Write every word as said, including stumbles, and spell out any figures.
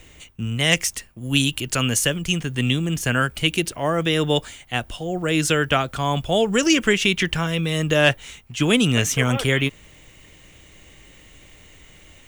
next week. It's on the seventeenth at the Newman Center. Tickets are available at paul razor dot com. Paul, really appreciate your time and uh, joining us here on K R D O.